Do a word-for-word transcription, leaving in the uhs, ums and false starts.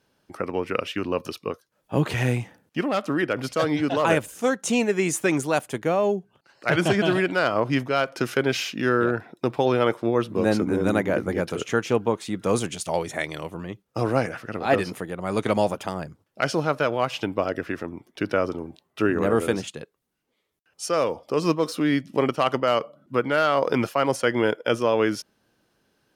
incredible, Josh. You would love this book. Okay. You don't have to read it. I'm just telling you you'd love I it. I have thirteen of these things left to go. I didn't say you had to read it now. You've got to finish your yeah. Napoleonic Wars books. And then, and then, then I got I got those Churchill books. You, those are just always hanging over me. Oh, right. I forgot about I those. I didn't forget them. I look at them all the time. I still have that Washington biography from two thousand three. Or Never finished it. So those are the books we wanted to talk about. But now, in the final segment, as always,